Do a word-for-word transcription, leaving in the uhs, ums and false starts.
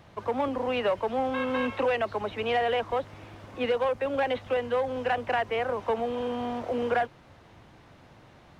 Como un ruido, como un trueno, como si viniera de lejos, y de golpe un gran estruendo, un gran cráter, como un, un gran...